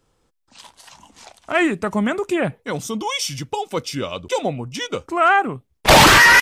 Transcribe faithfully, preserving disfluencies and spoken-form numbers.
Aí, tá comendo o quê? É um sanduíche de pão fatiado. Quer uma mordida? Claro!